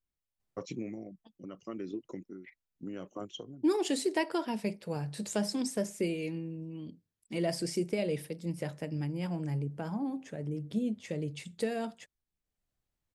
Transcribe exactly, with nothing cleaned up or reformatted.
À partir du moment où on apprend des autres qu'on peut mieux apprendre soi-même. Non, je suis d'accord avec toi. De toute façon, ça c'est... hum, Et la société, elle est faite d'une certaine manière. On a les parents, tu as les guides, tu as les tuteurs,